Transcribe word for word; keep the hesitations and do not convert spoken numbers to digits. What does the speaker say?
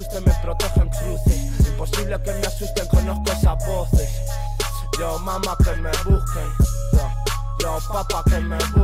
me protegen cruces. Imposible que me asusten, conozco esas voces. Yo mamá que me busquen, yo, yo papá que me busquen.